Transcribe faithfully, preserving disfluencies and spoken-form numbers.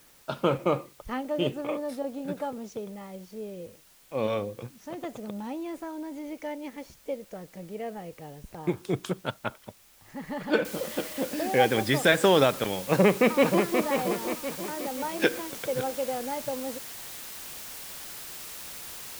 さんかげつぶりのジョギングかもしれないし、うん、それたちが毎朝同じ時間に走ってるとは限らないからさ。いやでも実際そうだと思う。そうだよ。まだ毎日走ってるわけではないと思うし。